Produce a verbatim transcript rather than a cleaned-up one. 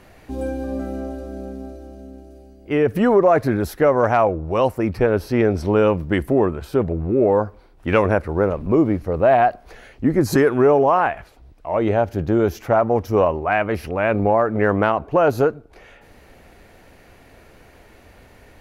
If you would like to discover how wealthy Tennesseans lived before the Civil War, you don't have to rent a movie for that. You can see it in real life. All you have to do is travel to a lavish landmark near Mount Pleasant.